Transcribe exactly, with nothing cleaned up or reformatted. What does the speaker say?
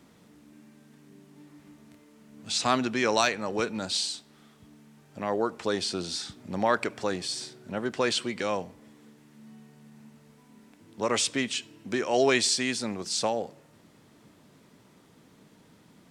It's time to be a light and a witness in our workplaces, in the marketplace, in every place we go. Let our speech be always seasoned with salt.